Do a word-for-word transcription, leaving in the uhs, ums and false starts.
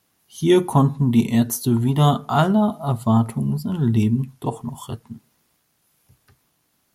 Hier konnten die Ärzte wider aller Erwartungen sein Leben doch noch retten.